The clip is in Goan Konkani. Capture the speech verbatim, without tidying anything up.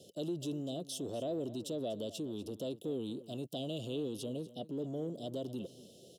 अली जिन्नाक सुहरावर्दीच्या वादाची वैधताय कळ्ळी आनी ताणें हे येवजणेक आपलो मौन आदार दिलो.